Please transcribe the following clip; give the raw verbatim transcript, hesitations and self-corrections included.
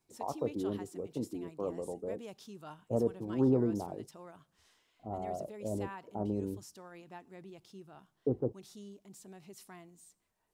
So Team Rachel has some interesting ideas. Rabbi Akiva is one of my really heroes nice. from the Torah. Uh, and there's a very sad and, and beautiful I mean, story about Rabbi Akiva when he and some of his friends